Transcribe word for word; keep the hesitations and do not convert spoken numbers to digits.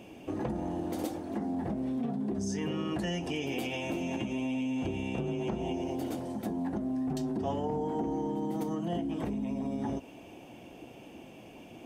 जिंदगी तो नहीं